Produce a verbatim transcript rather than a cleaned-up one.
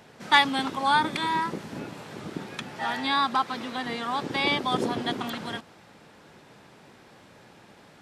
time dengan keluarga. Soalnya bapak juga dari Rote barusan datang liburan.